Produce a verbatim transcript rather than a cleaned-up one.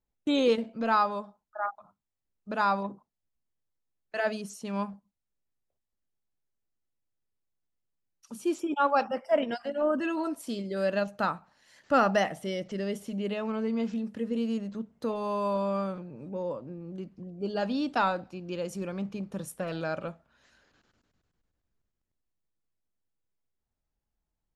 Sì, bravo, bravo, bravo, bravissimo. Sì, sì, no, guarda, è carino, te lo, te lo consiglio in realtà. Poi vabbè, se ti dovessi dire uno dei miei film preferiti di tutto, boh, di- della vita, ti direi sicuramente Interstellar.